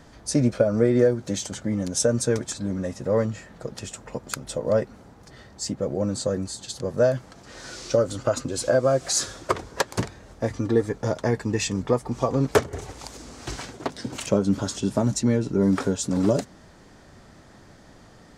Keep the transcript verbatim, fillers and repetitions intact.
C D player and radio, digital screen in the centre which is illuminated orange, got digital clock to the top right, seatbelt warning signs just above there, drivers and passengers airbags, air, con uh, air conditioned glove compartment, drivers and passengers vanity mirrors at their own personal light,